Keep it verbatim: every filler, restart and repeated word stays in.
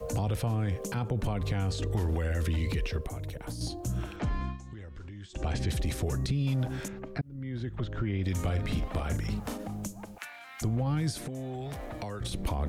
Spotify, Apple Podcasts, or wherever you get your podcasts. We are produced by fifty fourteen, and the music was created by Pete Bybee. The Wise Fool Arts Podcast.